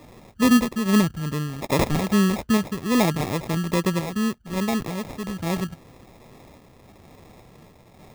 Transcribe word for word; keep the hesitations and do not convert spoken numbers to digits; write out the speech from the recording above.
Wegen der Corona-Pandemie ist das Reisen nicht mehr für Urlauber aufwendiger geworden, sondern auch für die Reisebüros.